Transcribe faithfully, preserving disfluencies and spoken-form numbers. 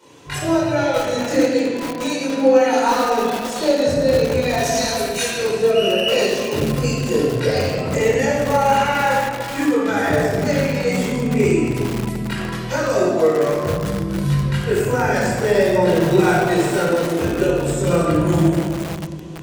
One round to take it. Get your boy out. Send us to the gas now and get yourself an S U V today. And that's why you can buy as many as you need. Hello world. The flyest man on the block is up with the double sunroof.